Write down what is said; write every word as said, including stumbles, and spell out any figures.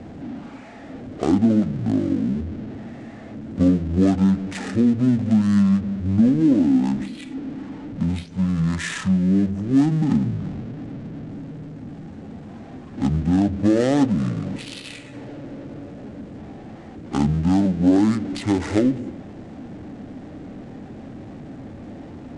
I don't know, but what it totally ignores is the issue of women and their bodies and their right to health